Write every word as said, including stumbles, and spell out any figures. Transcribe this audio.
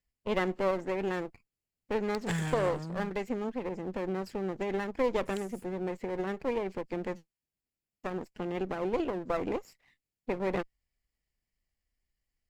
eran todos de blanco. Pues no son ah. todos, hombres y mujeres, entonces nos fuimos de blanco y ella también se puso en vestido de blanco y ahí fue que empezamos con el baile, los bailes, que fueron